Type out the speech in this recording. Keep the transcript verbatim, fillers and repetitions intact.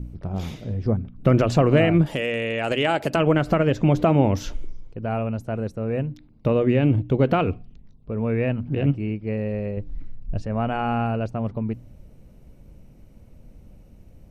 Eh, Joan. Doncs el saludem. Eh, Adrià, ¿qué tal? Buenas tardes, ¿cómo estamos? ¿Qué tal? Buenas tardes, ¿todo bien? Todo bien, ¿tú qué tal? Pues muy bien, bien. Aquí que la semana la estamos convirtiendo